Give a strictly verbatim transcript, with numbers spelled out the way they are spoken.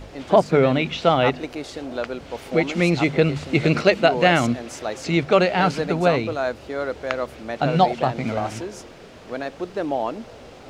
hopper on each side, which means you can you can clip that down, so you've got it out of the way I have here a pair of and not flapping around. When I put them on,